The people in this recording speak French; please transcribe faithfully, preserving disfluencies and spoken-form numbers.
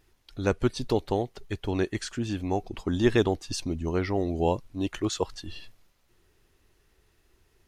La Petite Entente est tournée exclusivement contre l'irrédentisme du régent hongrois Miklós Horthy.